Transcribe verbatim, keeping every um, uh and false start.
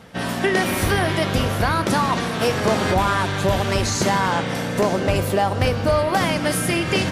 Le feu de tes vingt ans est pour moi, pour mes chats, pour mes fleurs, mes poèmes, c'est